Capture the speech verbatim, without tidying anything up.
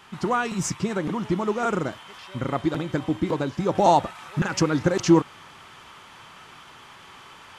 Twice queda en el último lugar. Rápidamente el pupilo del tío Bob, Nacho en el trecho.